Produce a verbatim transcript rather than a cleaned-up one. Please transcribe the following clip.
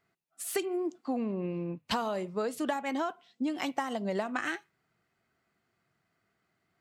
sinh cùng thời với Judah Ben-Hur, nhưng anh ta là người La Mã.